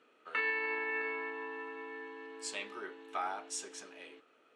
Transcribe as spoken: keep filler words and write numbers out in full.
Same group, five, six, and eight.